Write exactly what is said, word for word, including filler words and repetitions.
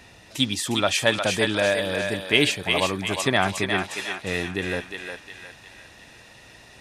sulla scelta del, del pesce, con la valorizzazione anche del, eh, del